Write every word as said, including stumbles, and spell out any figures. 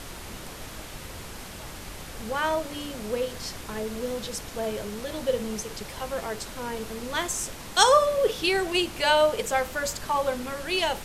While we wait, I will just play a little bit of music to cover our time, unless... Oh, here we go! It's our first caller, Maria